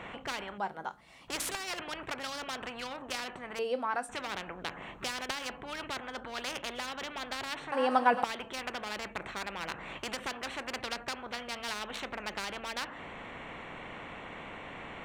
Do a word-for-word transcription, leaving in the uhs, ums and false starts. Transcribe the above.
ഇക്കാര്യം പറഞ്ഞത്. ഇസ്രായേൽ മുൻ പ്രതിരോധ മന്ത്രി യോവ് ഗാലന്റിനെതിരെയും അറസ്റ്റ് വാറന്റ് ഉണ്ട്. കാനഡ എപ്പോഴും പറഞ്ഞതുപോലെ എല്ലാവരും അന്താരാഷ്ട്ര നിയമങ്ങൾ പാലിക്കേണ്ടത് വളരെ പ്രധാനമാണ്. ഇത് സംഘർഷത്തിന്റെ തുടക്കം മുതൽ ഞങ്ങൾ ആവശ്യപ്പെടുന്ന കാര്യമാണ്.